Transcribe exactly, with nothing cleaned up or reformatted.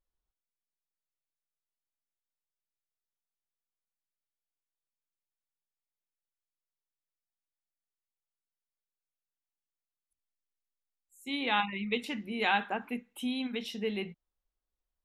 Sì, a- invece di a, a te T invece delle